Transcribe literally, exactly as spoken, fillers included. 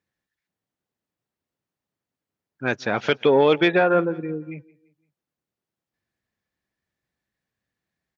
अच्छा, फिर तो और भी ज्यादा लग रही होगी।